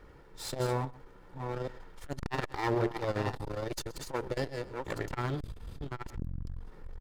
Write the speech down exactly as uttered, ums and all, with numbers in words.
So, uh, for that, I would go right before bed every time.